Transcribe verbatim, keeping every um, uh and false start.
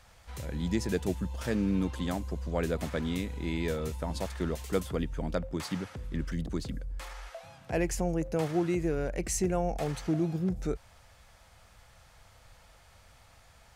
L'idée, c'est d'être au plus près de nos clients pour pouvoir les accompagner et euh, faire en sorte que leur club soit les plus rentables possible et le plus vite possible. Alexandre est un relais euh, excellent entre le groupe